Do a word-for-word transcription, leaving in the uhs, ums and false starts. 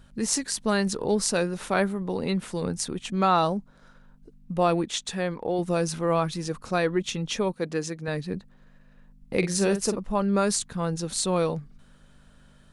This explains also the favourable influence which marl, by which term all those varieties of clay rich in chalk are designated, exerts upon most kinds of soil.